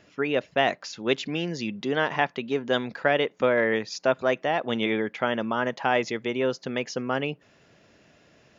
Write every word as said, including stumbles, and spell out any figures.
free effects, which means you do not have to give them credit for stuff like that when you're trying to monetize your videos to make some money.